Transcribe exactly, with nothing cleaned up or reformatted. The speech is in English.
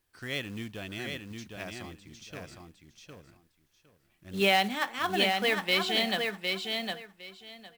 create a new dynamic, create a new dynamic pass on to your children. Pass on to your children. And yeah, and ha- having yeah, a clear and ha- vision, having a clear of, vision of, vision of